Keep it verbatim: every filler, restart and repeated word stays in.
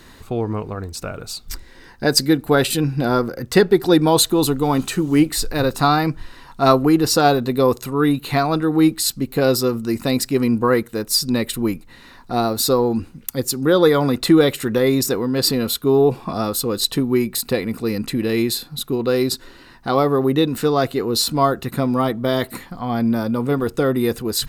full remote learning status? That's a good question. Uh, typically, most schools are going two weeks at a time. Uh, we decided to go three calendar weeks because of the Thanksgiving break that's next week. Uh, so it's really only two extra days that we're missing of school. Uh, so it's two weeks technically and two days, school days. However, we didn't feel like it was smart to come right back on uh, November thirtieth with